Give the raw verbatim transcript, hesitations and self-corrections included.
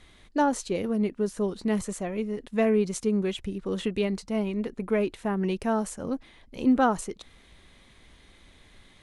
Last year, when it was thought necessary that very distinguished people should be entertained at the great family castle in Barset,